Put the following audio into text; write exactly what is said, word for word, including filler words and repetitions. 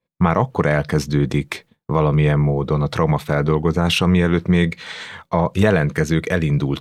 már akkor elkezdődik valamilyen módon a traumafeldolgozás, mielőtt még a jelentkezők elindult